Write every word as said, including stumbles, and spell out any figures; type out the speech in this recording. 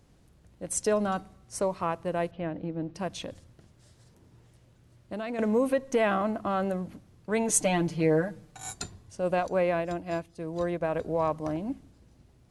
It's still not so hot that I can't even touch it. And I'm going to move it down on the ring stand here, so that way I don't have to worry about it wobbling.